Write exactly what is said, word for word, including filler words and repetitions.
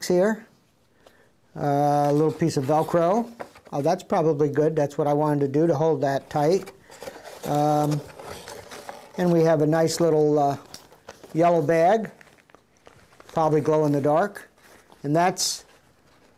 here. Uh, a little piece of Velcro. Oh, that's probably good. That's what I wanted to do, to hold that tight. Um, and we have a nice little uh, yellow bag, probably glow in the dark. And that's